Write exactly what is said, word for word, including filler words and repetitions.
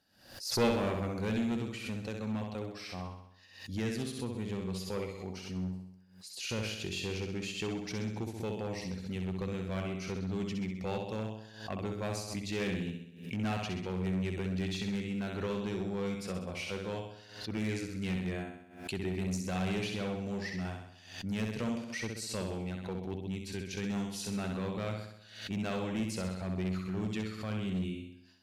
Słowa Ewangelii według świętego Mateusza. Jezus powiedział do swoich uczniów: strzeżcie się, żebyście uczynków pobożnych nie wykonywali przed ludźmi po to, aby was widzieli. Inaczej bowiem nie będziecie mieli nagrody u Ojca waszego, który jest w niebie. Kiedy więc dajesz jałmużnę, nie trąb przed sobą, jak obłudnicy czynią w synagogach i na ulicach, aby ich ludzie chwalili.